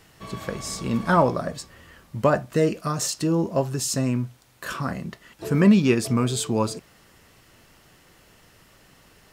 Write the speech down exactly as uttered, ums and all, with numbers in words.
to face in our lives, but they are still of the same kind. For many years, Moses was